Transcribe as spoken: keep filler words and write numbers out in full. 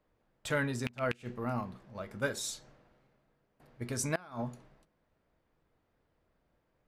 turn his entire ship around like this. Because now